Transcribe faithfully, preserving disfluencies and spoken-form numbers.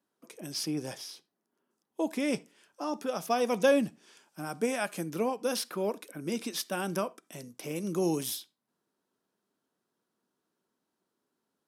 and say this. OK, I'll put a fiver down, and I bet I can drop this cork and make it stand up in ten goes.